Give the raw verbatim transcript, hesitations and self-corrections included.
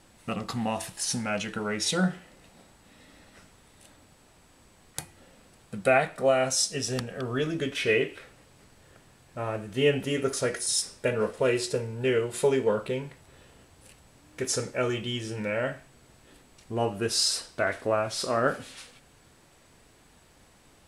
That'll come off with some magic eraser. The back glass is in a really good shape. Uh, the D M D looks like it's been replaced and new, fully working. Get some L E Ds in there. Love this back glass art.